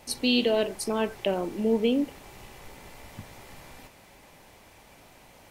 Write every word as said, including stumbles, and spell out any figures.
speed or it's not uh, moving.